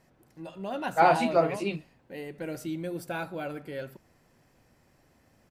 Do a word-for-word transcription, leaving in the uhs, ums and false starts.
No, no demasiado. Ah, sí, claro, ¿no? Que sí. Eh, pero sí me gustaba jugar de que al